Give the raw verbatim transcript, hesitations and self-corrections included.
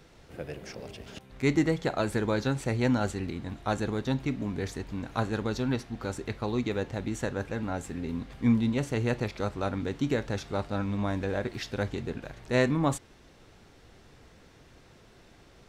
vermiş olacaq. Qeyd edək ki, Azərbaycan Səhiyyə Nazirliyinin, Azərbaycan Tibb Universitetinin, Azərbaycan Respublikası Ekologiya və Təbii Sərvətlər Nazirliyinin, Ümumdünya Səhiyyə Təşkilatlarının və digər təşkilatların nümayəndələri iştirak edirlər. Dəyirmi